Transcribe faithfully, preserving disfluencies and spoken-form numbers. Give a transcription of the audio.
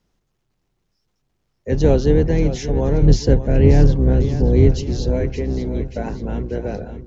اجازه بدهید شما را به سپری از مجموعه چیزهایی که نمی‌فهمم ببرم.